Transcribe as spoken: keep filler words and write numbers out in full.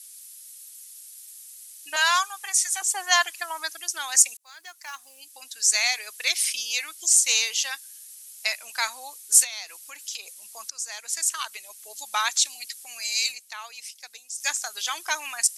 Não, não precisa ser zero quilômetros, não. Assim, quando é o carro um ponto zero, eu prefiro que seja é, um carro zero. Por quê? um ponto zero, você sabe, né? O povo bate muito com ele e tal e fica bem desgastado. Já um carro mais